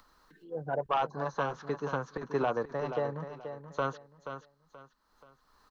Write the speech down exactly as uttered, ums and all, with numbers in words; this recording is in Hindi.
हर बात में संस्कृति संस्कृति ला देते हैं क्या है ना। Sons, sons,